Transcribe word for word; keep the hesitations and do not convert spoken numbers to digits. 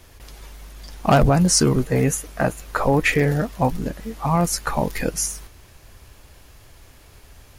I went through this as the co-chair of the Arts Caucus.